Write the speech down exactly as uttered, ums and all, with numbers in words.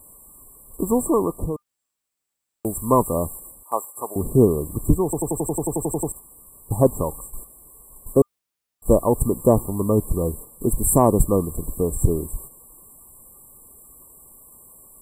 There's also a recurring mother has trouble hearing, which is also the hedgehog. Their ultimate death on the motorway is the saddest moment of the first series.